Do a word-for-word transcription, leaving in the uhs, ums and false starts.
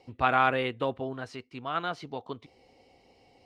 Imparare dopo una settimana si può conti